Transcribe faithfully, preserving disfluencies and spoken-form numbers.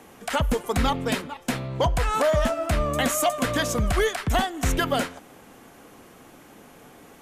careful for nothing, but with prayer and supplication with thanksgiving.